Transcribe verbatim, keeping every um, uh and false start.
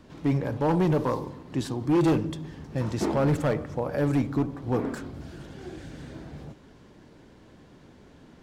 being abominable, disobedient, and disqualified for every good work.